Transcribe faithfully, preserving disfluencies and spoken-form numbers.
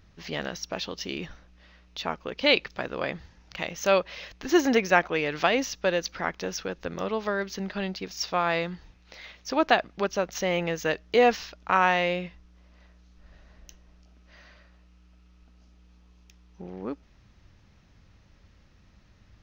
Vienna specialty chocolate cake, by the way. Okay, so this isn't exactly advice, but it's practice with the modal verbs in Konjunktiv zwei. So what that what's that saying is that if I whoop,